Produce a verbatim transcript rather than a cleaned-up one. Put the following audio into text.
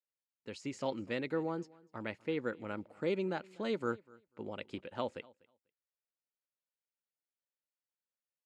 Their sea salt and vinegar ones are my favorite when I'm craving that flavor but want to keep it healthy.